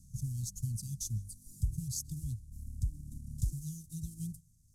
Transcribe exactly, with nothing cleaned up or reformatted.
Authorized transactions. Press three. For all other inquiries.